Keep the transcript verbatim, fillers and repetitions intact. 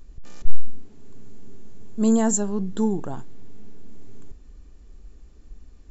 меня зовут дура